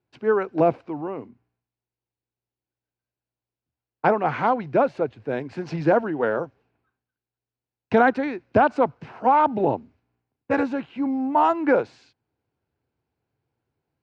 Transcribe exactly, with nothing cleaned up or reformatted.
Spirit left the room. I don't know how he does such a thing since he's everywhere. Can I tell you, that's a problem. That is a humongous